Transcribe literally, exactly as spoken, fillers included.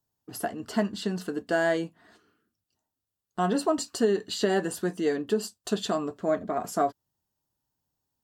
We're setting intentions for the day. And I just wanted to share this with you and just touch on the point about self.